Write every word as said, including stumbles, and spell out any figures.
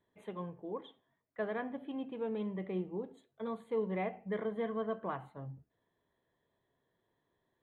Aquest segon curs quedaran definitivament decaiguts en el seu dret de reserva de plaça.